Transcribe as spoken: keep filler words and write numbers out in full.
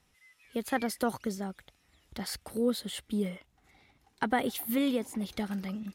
Jetzt hat er es doch gesagt. Das große Spiel. Aber ich will jetzt nicht daran denken.